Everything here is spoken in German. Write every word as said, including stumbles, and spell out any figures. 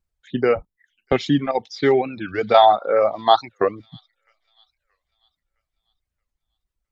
viele verschiedene Optionen, die wir da, äh, machen könnten.